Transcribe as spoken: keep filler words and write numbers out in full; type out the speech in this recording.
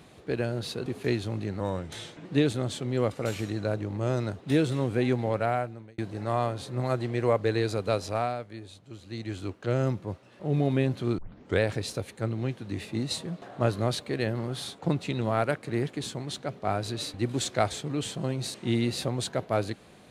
Esperança se fez um de nós. Deus não assumiu a fragilidade humana. Deus não veio morar no meio de nós, não admirou a beleza das aves, dos lírios do campo. O momento da guerra está ficando muito difícil, mas nós queremos continuar a crer que somos capazes de buscar soluções e somos capazes de